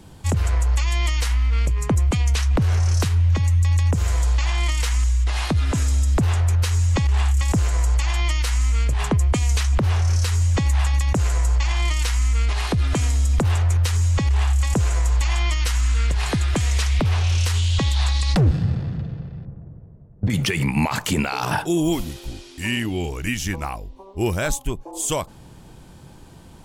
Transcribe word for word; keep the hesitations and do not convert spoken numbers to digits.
D J Máquina, o único e o original. O resto só